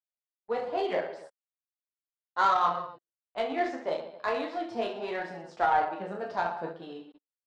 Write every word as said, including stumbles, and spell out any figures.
with haters. Um, and here's the thing. I usually take haters in stride because I'm a tough cookie.